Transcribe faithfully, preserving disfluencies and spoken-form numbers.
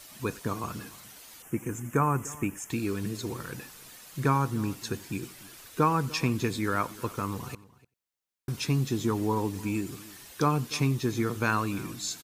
with God, because God speaks to you in His Word. God meets with you. God changes your outlook on life. God changes your worldview. God changes your values.